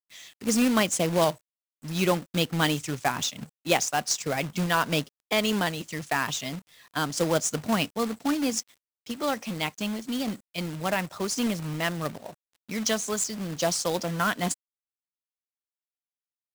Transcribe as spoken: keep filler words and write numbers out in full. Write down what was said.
Because you might say, well, you don't make money through fashion. Yes, that's true. I do not make any money through fashion. Um, so what's the point? Well, the point is people are connecting with me, and, and what I'm posting is memorable. You're Just Listed and Just Sold are not necessarily